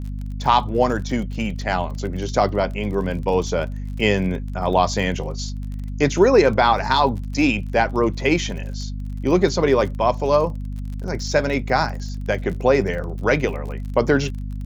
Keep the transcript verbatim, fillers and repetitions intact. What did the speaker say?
top one or two key talents. Like we just talked about Ingram and Bosa in uh, Los Angeles. It's really about how deep that rotation is. You look at somebody like Buffalo, there's like seven, eight guys that could play there regularly, but they're just